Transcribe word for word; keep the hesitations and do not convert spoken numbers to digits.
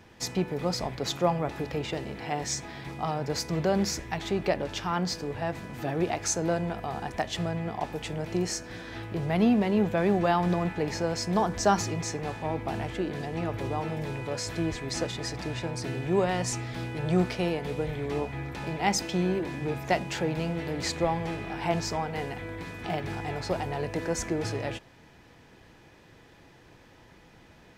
Because of the strong reputation it has, uh, the students actually get a chance to have very excellent uh, attachment opportunities in many, many very well-known places, not just in Singapore, but actually in many of the well-known universities, research institutions in the U S, in U K and even Europe. In S P, with that training, the strong hands-on and, and, and also analytical skills, it actually